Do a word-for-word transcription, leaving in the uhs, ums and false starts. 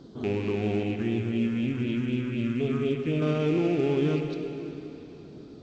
قلوبهم ما كانوا يكسبون